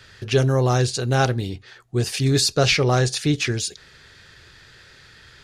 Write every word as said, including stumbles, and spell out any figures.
generalized anatomy with few specialized features.